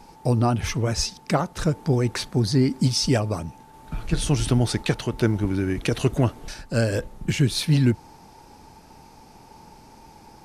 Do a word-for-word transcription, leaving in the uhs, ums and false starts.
On en a choisi quatre pour exposer ici à Vannes. Alors, quels sont justement ces quatre thèmes que vous avez, quatre coins ? euh, Je suis le